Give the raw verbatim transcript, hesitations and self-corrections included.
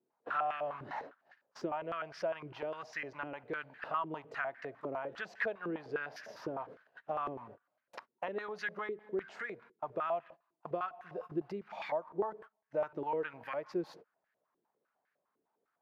Um, so I know inciting jealousy is not a good homily tactic, but I just couldn't resist. So, um, and it was a great retreat about about the, the deep heart work that the Lord invites us